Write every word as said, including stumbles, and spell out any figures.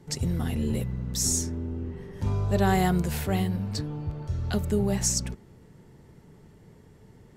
in my lips that I am the friend of the West